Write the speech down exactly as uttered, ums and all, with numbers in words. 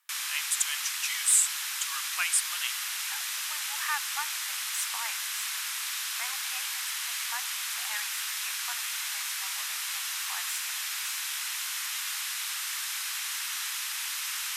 aims to introduce to replace money. We will have money that expires. They will be able to put money into areas of the economy depending on what they think the price is.